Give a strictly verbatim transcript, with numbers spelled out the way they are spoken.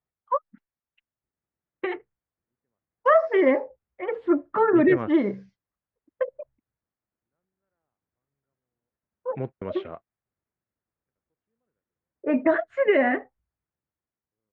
え、マジで？え、すっごい見てます。嬉しい。持ってました。え、ガチで？